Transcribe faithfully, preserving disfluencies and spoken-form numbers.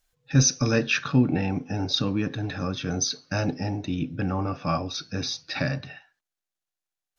His alleged codename in Soviet intelligence and in the Venona files is Ted.